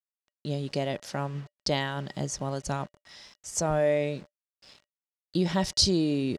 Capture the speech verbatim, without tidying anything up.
you know, you get it from down as well as up. So you have to